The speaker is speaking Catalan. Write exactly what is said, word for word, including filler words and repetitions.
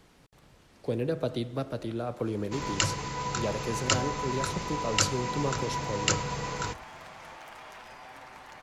Quan era petit va patir la poliomielitis i ara que és gran li ha sortit el símptoma postpolio.